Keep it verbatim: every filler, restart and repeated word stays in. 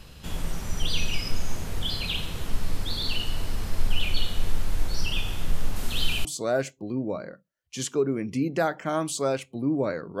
slash Blue Wire. Just go to Indeed.com slash Blue Wire